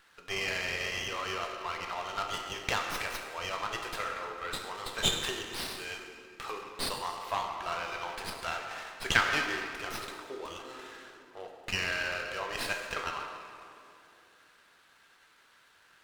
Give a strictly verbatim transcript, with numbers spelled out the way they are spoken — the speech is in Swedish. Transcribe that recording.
Det gör ju att marginalerna blir ju ganska små. Gör man lite turnovers på någon speciell tidspunkt som man famlar eller någonting sånt där, så kan det ju bli ett ganska stort hål. Och det har vi sett i de här